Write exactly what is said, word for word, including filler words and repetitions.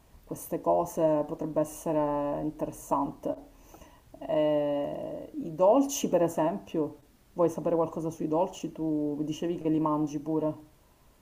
queste cose potrebbe essere interessante. Eh, i dolci, per esempio, vuoi sapere qualcosa sui dolci? Tu dicevi che li mangi pure.